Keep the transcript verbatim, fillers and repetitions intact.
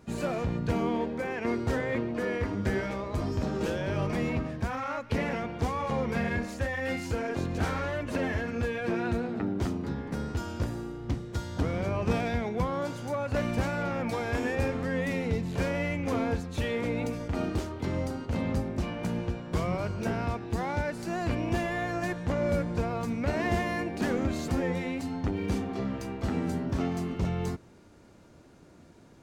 So dope and a great big deal. Tell me, how can a poor man stand such times and live? Well, there once was a time when everything was cheap, but now prices nearly put the man to sleep.